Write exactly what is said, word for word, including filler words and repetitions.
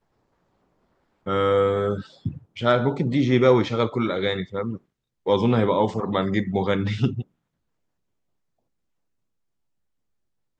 أه مش عارف، ممكن دي جي بقى ويشغل كل الاغاني، فاهم؟ واظن هيبقى اوفر ما نجيب مغني.